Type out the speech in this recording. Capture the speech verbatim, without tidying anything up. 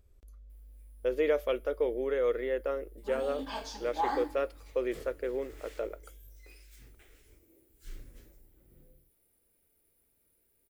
Ez dira faltako gure orrietan jada klasikotzat jo ditzakegun atalak.